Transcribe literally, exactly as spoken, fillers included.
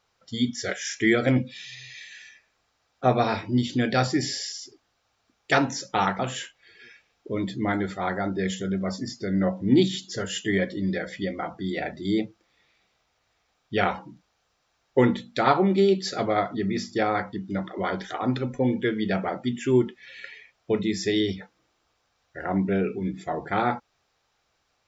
die zerstören. Aber nicht nur das ist ganz arg. Und meine Frage an der Stelle, was ist denn noch nicht zerstört in der Firma B R D? Ja, und darum geht's, aber ihr wisst ja, es gibt noch weitere andere Punkte, wieder bei BitChute, Odyssey, Rumble und V K.